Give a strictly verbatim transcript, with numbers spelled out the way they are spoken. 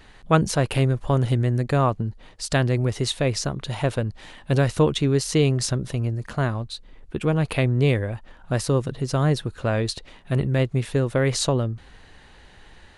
Once I came upon him in the garden, standing with his face up to heaven, and I thought he was seeing something in the clouds, but when I came nearer, I saw that his eyes were closed, and it made me feel very solemn.